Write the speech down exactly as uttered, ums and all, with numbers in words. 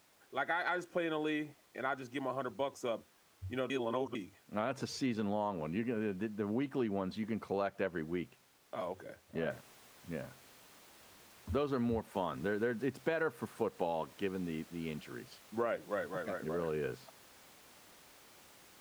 Like I, I just play in a league and I just give my hundred bucks up. You know, deal in old league. No, that's a season long one. You can the, the weekly ones you can collect every week. Oh, okay. Yeah, right. yeah. Those are more fun. They're they're. It's better for football given the the injuries. Right, right, right, right. It right. really is.